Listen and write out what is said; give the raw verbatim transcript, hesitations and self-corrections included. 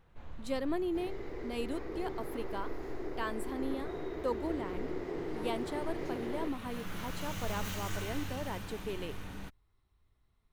जर्मनीने नैऋत्य Africa, Tanzania, Togoland यांच्यावर पहिल्या महायुद्धाच्या पराभवापर्यंत राज्य केले.